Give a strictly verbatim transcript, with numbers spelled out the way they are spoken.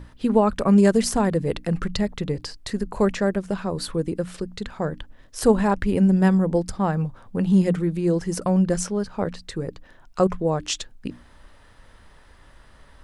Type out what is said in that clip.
He walked on the other side of it and protected it, to the courtyard of the house where the afflicted heart, so happy in the memorable time when he had revealed his own desolate heart to it, outwatched the